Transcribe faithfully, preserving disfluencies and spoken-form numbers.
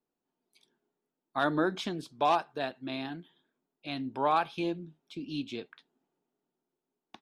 Our merchants bought that man, and brought him to Egypt.